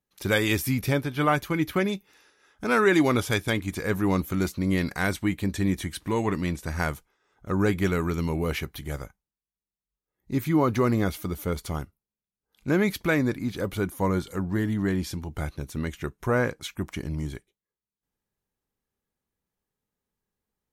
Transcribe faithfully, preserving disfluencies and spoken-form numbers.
Today is the tenth of July twenty twenty, and I really want to say thank you to everyone for listening in as we continue to explore what it means to have a regular rhythm of worship together. If you are joining us for the first time, let me explain that each episode follows a really, really simple pattern. It's a mixture of prayer, scripture, and music.